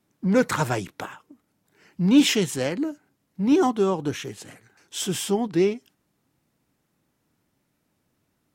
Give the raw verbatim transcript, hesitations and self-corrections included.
ne travaillent pas, ni chez elles, ni en dehors de chez elles. Ce sont des